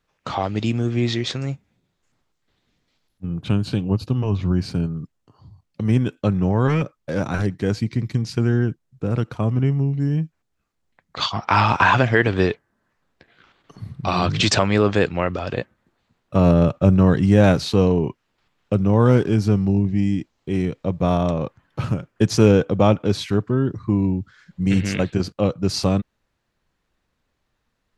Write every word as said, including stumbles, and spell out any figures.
comedy movies recently. I'm trying to think, what's the most recent? I mean, Anora, I I guess you can consider that a comedy movie. Co- I, I haven't heard of it. Uh, could Mm, you tell me a little bit more about it? Uh, Anora, yeah. So Anora is a movie a, about it's a about a stripper who meets Hmm. like this uh, the son